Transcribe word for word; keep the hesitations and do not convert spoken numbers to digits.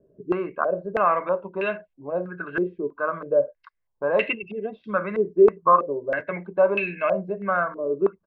زيت، عارف زيت العربيات وكده، بمناسبة الغش والكلام من ده. فلقيت إن في غش ما بين الزيت برضه، يعني أنت ممكن تقابل نوعين زيت ما ما يضيف